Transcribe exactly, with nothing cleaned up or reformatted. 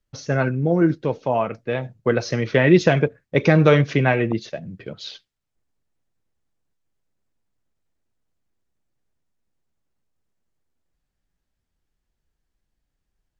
Arsenal molto forte, quella semifinale di Champions, e che andò in finale di Champions.